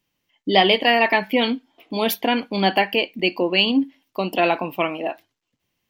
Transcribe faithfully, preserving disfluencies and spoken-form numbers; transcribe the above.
La letra de la canción muestran un ataque de Cobain contra la conformidad.